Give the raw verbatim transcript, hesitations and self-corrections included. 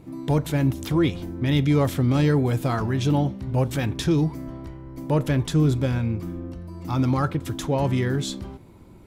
Boatvent three. Many of you are familiar with our original Boatvent two. Boatvent two has been on the market for twelve years.